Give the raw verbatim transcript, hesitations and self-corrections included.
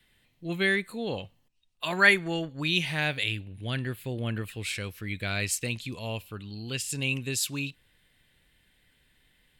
Well, very cool. All right, well, we have a wonderful, wonderful show for you guys. Thank you all for listening this week.